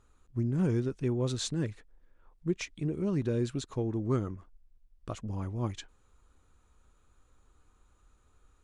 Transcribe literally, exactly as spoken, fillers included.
We know that there was a snake, which in early days was called a worm. But why white?